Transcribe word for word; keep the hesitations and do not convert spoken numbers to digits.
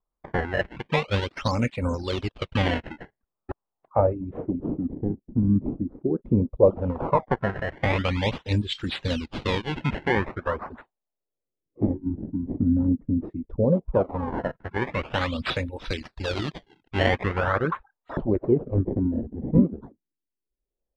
Electrical, Electronic, and Related Technology. I E C C thirteen C fourteen plugs and couplers are found on most industry standard servers and storage devices. I E C C nineteen C twenty plugs and couplers are found on single-phase diodes, larger routers, switches, and some mobile servers.